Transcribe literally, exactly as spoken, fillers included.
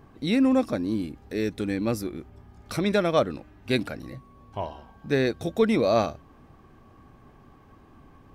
家の中にえっとねまず神棚があるの、玄関にね。はあ、でここには